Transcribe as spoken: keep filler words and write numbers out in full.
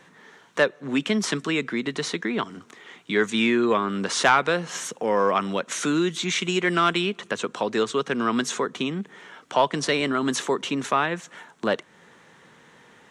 that we can simply agree to disagree on. Your view on the Sabbath or on what foods you should eat or not eat, that's what Paul deals with in Romans fourteen. Paul can say in Romans fourteen five, let